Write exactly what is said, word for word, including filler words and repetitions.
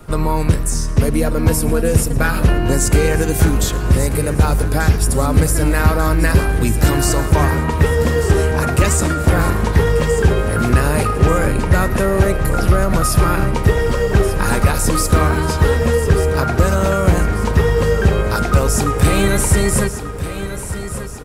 The moments, maybe I've been missing what it's about. Been scared of the future, thinking about the past, while missing out on now. We've come so far, I guess I'm proud. And I ain't worried about the wrinkles around my smile. I got some scars, I've been around. I felt some pain, I seen some